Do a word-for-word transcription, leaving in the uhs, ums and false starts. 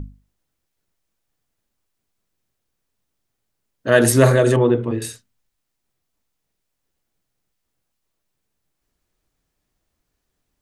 Ah, eles largaram de mão depois.